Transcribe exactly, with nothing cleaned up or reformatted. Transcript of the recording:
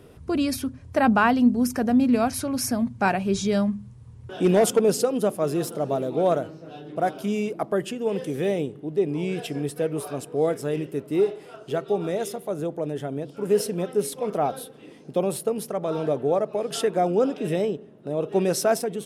Por isso, trabalha em busca da melhor solução para a região. E nós começamos a fazer esse trabalho agora para que, a partir do ano que vem, o DENIT, o Ministério dos Transportes, a N T T, já comece a fazer o planejamento para o vencimento desses contratos. Então, nós estamos trabalhando agora para que chegar um ano que vem, na hora de começar essa discussão,